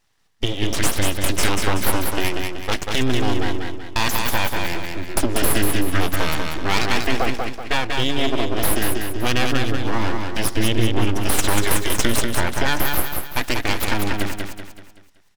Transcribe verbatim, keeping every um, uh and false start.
Interesting and sounds something like any moment as it's happening to listen in real time, right? I think like that being able to listen whenever you want is maybe one of the strongest features of podcasts. I think that's kind of like